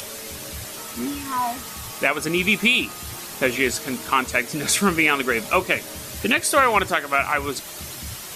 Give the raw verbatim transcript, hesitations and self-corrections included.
Meow. That was an E V P. Because she is contacting us from beyond the grave. Okay. The next story I want to talk about, I was